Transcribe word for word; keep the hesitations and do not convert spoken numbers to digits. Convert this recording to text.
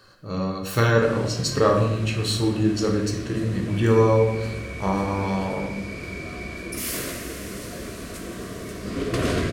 fér a vlastně správně něčeho soudit za věci, které mi udělal a